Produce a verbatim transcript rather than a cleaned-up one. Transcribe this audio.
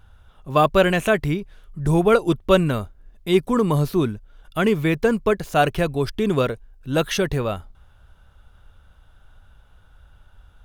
वापरण्यासाठी ढोबळ उत्पन्न, एकूण महसूल आणि वेतनपट सारख्या गोष्टींवर लक्ष ठेवा.